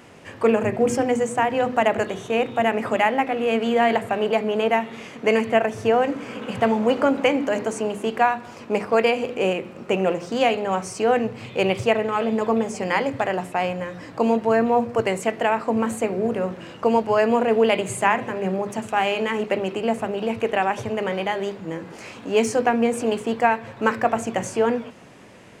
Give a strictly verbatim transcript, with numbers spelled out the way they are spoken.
con los recursos necesarios para proteger, para mejorar la calidad de vida de las familias mineras de nuestra región. Estamos muy contentos. Esto significa mejores eh, tecnología, innovación, energías renovables no convencionales para la faena, cómo podemos potenciar trabajos más seguros, cómo podemos regularizar también muchas faenas y permitirle a familias que trabajen de manera digna. Y eso también significa más capacitación.